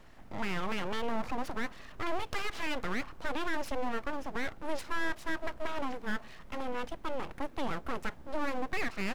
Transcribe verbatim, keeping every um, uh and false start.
หลายหลายเมนูเขารู้สึกว่าเราไม่กล้าทานแต่ว่าพอได้ลองชิมเราก็รู้สึกว่าชอบชอบมากๆเลยนะคะอันนี้นะที่เป็นแบบก๋วยเตี๋ยวเกิดจากยวนหรือเปล่าคะ